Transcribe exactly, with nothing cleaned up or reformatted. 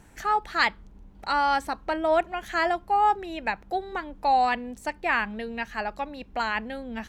ข้าวผัดเอ่อสับปะรดนะคะแล้วก็มีแบบกุ้งมังกรสักอย่างนึงนะคะแล้วก็มีปลานึ่งนะคะ